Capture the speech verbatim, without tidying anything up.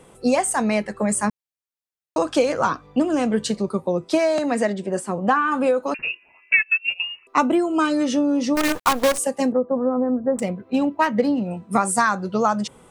E essa meta começava... Eu coloquei lá, não me lembro o título que eu coloquei, mas era de vida saudável, eu coloquei... Abril, maio, junho, julho, agosto, setembro, outubro, novembro, dezembro. E um quadrinho vazado do lado de...